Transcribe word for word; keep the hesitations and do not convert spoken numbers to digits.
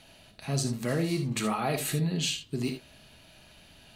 has a very dry finish with the